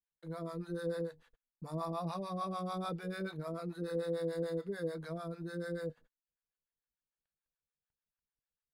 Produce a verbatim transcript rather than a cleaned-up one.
Ganze Maha Beganze Beganze